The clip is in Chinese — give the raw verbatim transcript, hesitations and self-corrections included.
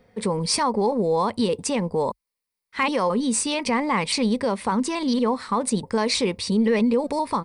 这种效果我也见过。还有一些展览是一个房间里有好几个视频轮流播放，